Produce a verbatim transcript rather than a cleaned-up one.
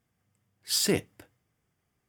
sip.